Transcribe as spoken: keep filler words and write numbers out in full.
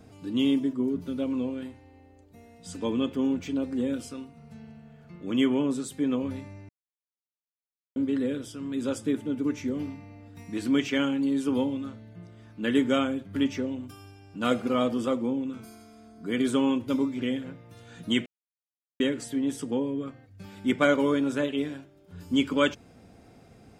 Дни бегут надо мной, словно тучи над лесом, у него за спиной белесом, и, застыв над ручьем, без мычания и звона, налегает плечом на ограду загона. Горизонт на бугре, ни в бегстве ни слова, и порой на заре ни клочка